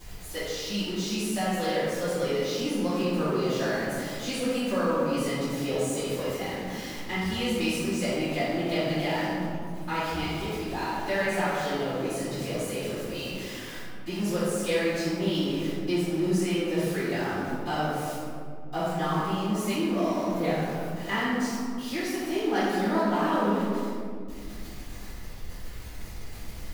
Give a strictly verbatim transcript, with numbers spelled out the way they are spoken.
that she, she says later explicitly that she's looking for reassurance. She's looking for a reason to feel safe with him. And he is basically saying again and again and again, I can't give you that. There is actually no reason to feel safe with me. Because what's scary to me is losing the freedom of, of not being single. Yeah. And here's the thing, like, you're allowed